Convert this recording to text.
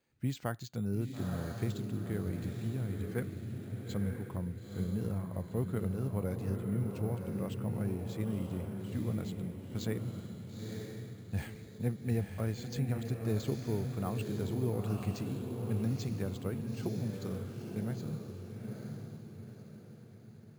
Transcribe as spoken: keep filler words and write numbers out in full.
viste faktisk dernede den uh, facelift-udgave af E T fire og E T fem, som man kunne komme øh, ned og prøvekøre dernede, hvor der de havde de nye motorer, som der også kommer i senere i E T syv'erne, altså den Passaten. Ja, ja men jeg, og så tænkte jeg også lidt, da jeg så på, på navnskilt, altså udover det hed G T I, men den anden ting, der, der står ikke to nogen steder. Det er mærkt sådan.